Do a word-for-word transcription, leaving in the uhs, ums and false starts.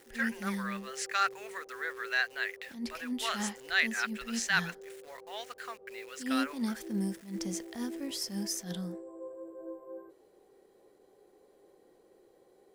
A certain number of us got over the river that night, but it was the night after the Sabbath out, before all the company was got over. Even if the movement is ever so subtle.